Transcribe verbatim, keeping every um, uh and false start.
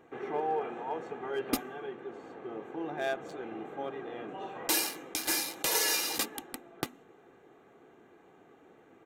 Control and also very dynamic is the full heads in fourteen inch.